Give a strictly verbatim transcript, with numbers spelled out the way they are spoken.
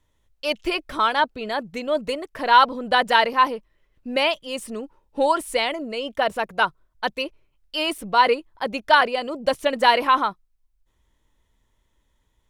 ਇੱਥੇ ਖਾਣਾ ਪੀਣਾ ਦਿਨੋ ਦਿਨ ਖ਼ਰਾਬ ਹੁੰਦਾ ਜਾ ਰਿਹਾ ਹੈ, ਮੈਂ ਇਸ ਨੂੰ ਹੋਰ ਸਹਿਣ ਨਹੀਂ ਕਰ ਸਕਦਾ ਅਤੇ ਇਸ ਬਾਰੇ ਅਧਿਕਾਰੀਆਂ ਨੂੰ ਦੱਸਣ ਜਾ ਰਿਹਾ ਹਾਂ।